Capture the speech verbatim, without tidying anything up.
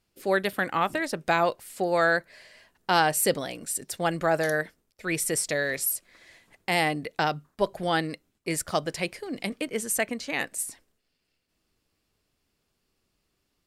four different authors about four uh, siblings. It's one brother, three sisters, and uh, book one is called The Tycoon, and it is a second chance.